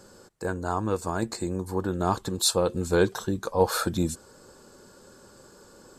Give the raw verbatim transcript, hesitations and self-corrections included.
Der Name Viking wurde nach dem Zweiten Weltkrieg auch für die